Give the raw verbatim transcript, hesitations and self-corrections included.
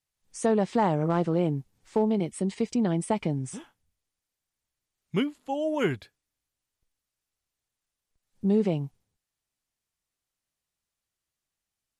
Solar flare arrival in four minutes and fifty-nine seconds. Move forward. Moving.